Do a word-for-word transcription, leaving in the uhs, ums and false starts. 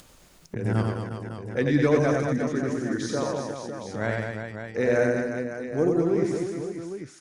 And, no, no, no, no. and you don't have to be critical for yourself. Right, right, right. And what a relief.